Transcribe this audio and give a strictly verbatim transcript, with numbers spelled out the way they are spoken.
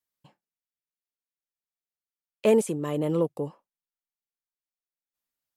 Ensimmäinen luku.